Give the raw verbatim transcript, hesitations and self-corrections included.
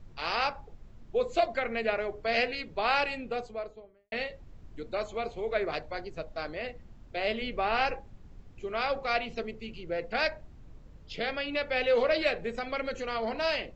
आप वो सब करने जा रहे हो। पहली बार इन दस वर्षों में, जो दस वर्ष हो गए भाजपा की सत्ता में, पहली बार चुनाव कार्य समिति की बैठक छह महीने पहले हो रही है। दिसंबर में चुनाव होना है,